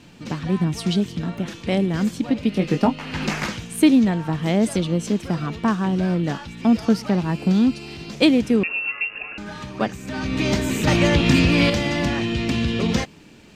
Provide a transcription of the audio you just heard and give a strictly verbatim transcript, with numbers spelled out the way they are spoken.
Parler d'un sujet qui m'interpelle un petit peu depuis quelques temps. C'est Lina Alvarez et je vais essayer de faire un parallèle entre ce qu'elle raconte et les théories. Voilà.